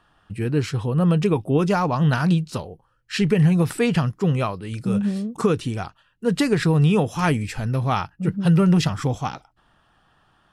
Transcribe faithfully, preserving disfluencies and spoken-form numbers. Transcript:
决的时候，那么这个国家往哪里走是变成一个非常重要的一个课题啊、嗯、那这个时候你有话语权的话，就很多人都想说话了。